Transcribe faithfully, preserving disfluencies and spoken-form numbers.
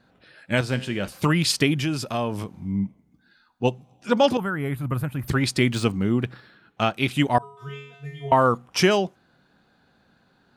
And that's essentially uh, three stages of, well, there are multiple variations, but essentially three stages of mood. Uh, if you are green, then you are chill.